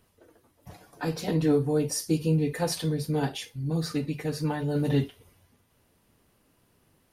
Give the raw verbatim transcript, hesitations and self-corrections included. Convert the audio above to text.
I tend to avoid speaking to customers much, mostly because of my limited